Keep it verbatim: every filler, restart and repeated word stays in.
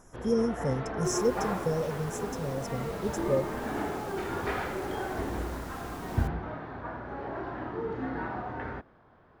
Feeling faint, I slipped and fell against the talisman, which broke.